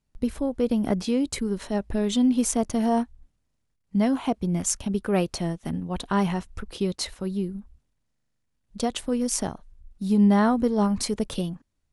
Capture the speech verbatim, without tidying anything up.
Before bidding adieu to the fair Persian, he said to her, "No happiness can be greater than what I have procured for you. Judge for yourself. You now belong to the king.